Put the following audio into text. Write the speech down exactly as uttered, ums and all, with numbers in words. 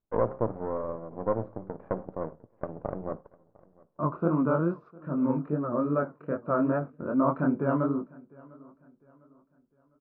ايه اكتر مدرس كنت بتحبه؟ طيب كان بتاع المادة. اكتر مدرس كان ممكن اقول لك بتاع الماث، لان هو كان بيعمل